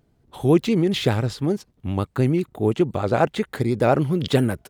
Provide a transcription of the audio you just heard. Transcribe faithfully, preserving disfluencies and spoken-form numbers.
ہو چی مِن شہرس منٛز مقٲمی کوچہ بازار چھ خریدارن ہُند جنت۔